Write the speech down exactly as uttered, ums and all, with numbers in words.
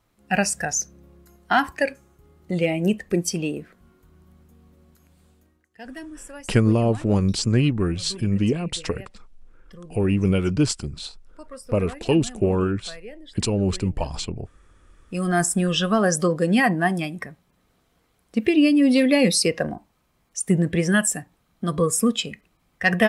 Рассказ. Автор Леонид Пантелеев. Can love one's neighbors in the abstract, or even at a distance, but at close quarters, it's almost impossible. И у нас не уживалась долго ни одна нянька. Теперь я не удивляюсь этому. Стыдно признаться, но был случай, когда